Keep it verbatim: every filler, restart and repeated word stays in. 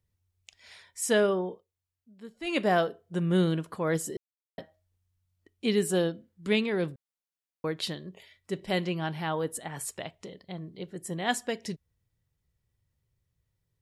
So the thing about the moon, of course, is that it is a bringer of fortune, depending on how it's aspected. And if it's an aspect to